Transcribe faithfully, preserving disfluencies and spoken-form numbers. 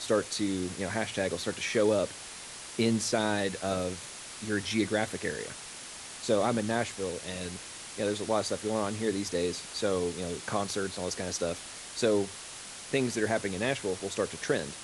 start to, you know, hashtag will start to show up inside of your geographic area. So I'm in Nashville, and you know, there's a lot of stuff going on here these days. So, you know, concerts and all this kind of stuff. So things that are happening in Nashville will start to trend.